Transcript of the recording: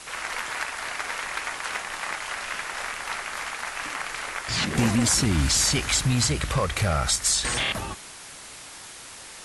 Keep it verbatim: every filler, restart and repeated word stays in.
B B C Six Music Podcasts.